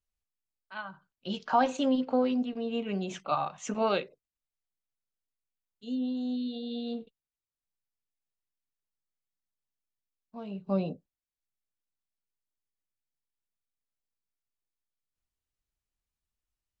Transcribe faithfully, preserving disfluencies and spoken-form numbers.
あ、え、川蝉公園で見れるんですか？すごい。ええ、はい、はい。